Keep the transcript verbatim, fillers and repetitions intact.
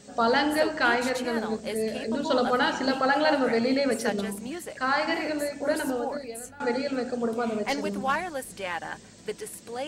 பழங்கள், காய்கறிகள் இருக்கு. இன்னும் சொல்ல போனா சில பழங்களை நம்ம வெளியிலே வச்சிடலாம். காய்கறிகளை கூட நம்ம வந்து எதனா வெளியில் வைக்க முடியுமோ அதை வச்சிடலாம்.